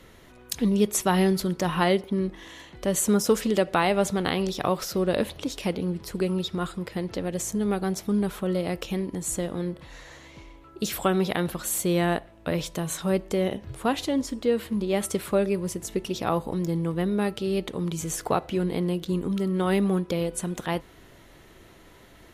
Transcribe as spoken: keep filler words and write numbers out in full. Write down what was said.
wenn wir zwei uns unterhalten, da ist immer so viel dabei, was man eigentlich auch so der Öffentlichkeit irgendwie zugänglich machen könnte, weil das sind immer ganz wundervolle Erkenntnisse und ich freue mich einfach sehr, euch das heute vorstellen zu dürfen. Die erste Folge, wo es jetzt wirklich auch um den November geht, um diese Skorpion-Energien, um den Neumond, der jetzt am